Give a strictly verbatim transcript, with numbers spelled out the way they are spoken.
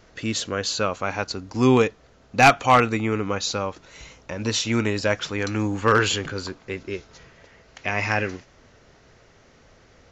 piece myself. I had to glue it, that part of the unit myself. And this unit is actually a new version because it, it, it I had it